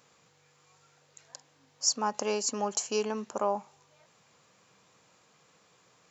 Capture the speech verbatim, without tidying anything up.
смотреть мультфильм про